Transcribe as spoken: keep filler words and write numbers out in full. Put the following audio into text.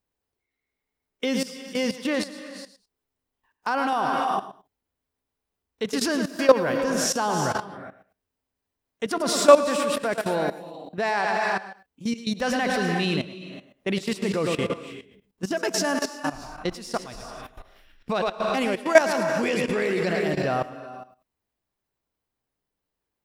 is is just, I don't know. It just doesn't feel right. It doesn't sound right. It's almost so disrespectful that he, he doesn't actually mean it, that he's just negotiating. Does that make sense? It's just something like that. But anyways, we're asking, where's Brady going to end up?